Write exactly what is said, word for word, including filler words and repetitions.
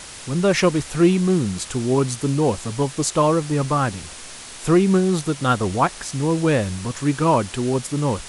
when there shall be three moons towards the north above the star of the abiding, three moons that neither wax nor wane, but regard towards the north,